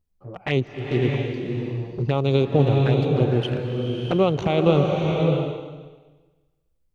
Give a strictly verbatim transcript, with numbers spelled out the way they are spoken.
呃爱情这些东西。你像那个共享单车就是，它乱开乱